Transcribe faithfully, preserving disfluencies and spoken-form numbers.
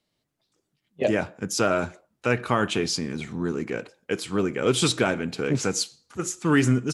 Yeah, yeah it's uh that car chase scene is really good. It's really good. Let's just dive into it because that's that's the reason that this